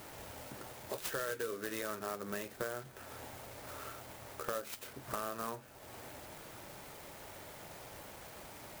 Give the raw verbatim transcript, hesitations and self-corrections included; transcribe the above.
I'll try to do a video on how to make that. Crushed mono.